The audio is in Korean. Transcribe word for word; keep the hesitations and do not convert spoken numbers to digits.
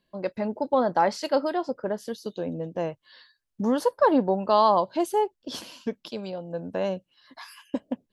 이게 밴쿠버는 날씨가 흐려서 그랬을 수도 있는데 물 색깔이 뭔가 회색 느낌이었는데